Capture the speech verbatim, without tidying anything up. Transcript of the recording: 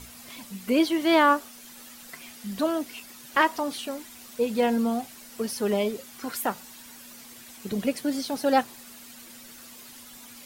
des U V A. Donc, attention également au soleil pour ça. Et donc, l'exposition solaire